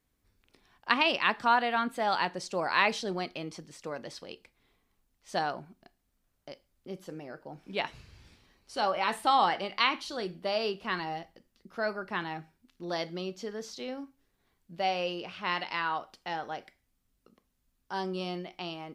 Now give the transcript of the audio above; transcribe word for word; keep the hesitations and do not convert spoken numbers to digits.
Hey, I caught it on sale at the store. I actually went into the store this week. So, it, it's a miracle. Yeah. So, I saw it. And actually, they kind of, Kroger kind of led me to the stew. They had out, uh, like, onion and